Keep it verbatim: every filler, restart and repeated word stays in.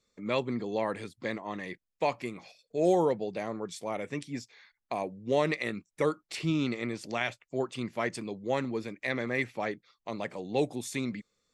Melvin Gillard has been on a fucking horrible downward slide. I think he's uh, one and thirteen in his last fourteen fights, and the one was an M M A fight on like a local scene